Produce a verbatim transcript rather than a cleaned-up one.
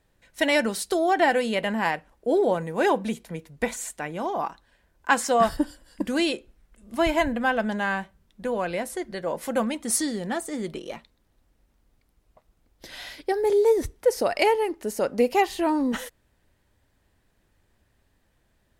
För när jag då står där och är den här, åh, nu har jag blivit mitt bästa jag. Alltså, då är, vad händer med alla mina dåliga sidor då? Får de inte synas i det? Ja, men lite så. Är det inte så? Det kanske de...